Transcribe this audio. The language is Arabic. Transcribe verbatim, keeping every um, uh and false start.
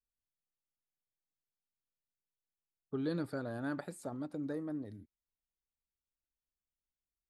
كلنا فعلا، يعني انا بحس عامه دايما ال...